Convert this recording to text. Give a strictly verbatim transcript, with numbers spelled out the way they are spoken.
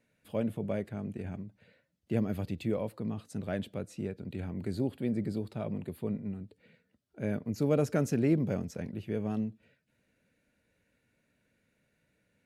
Freunde vorbeikamen, die haben, die haben einfach die Tür aufgemacht, sind reinspaziert und die haben gesucht, wen sie gesucht haben und gefunden. Und, äh, und so war das ganze Leben bei uns eigentlich. Wir waren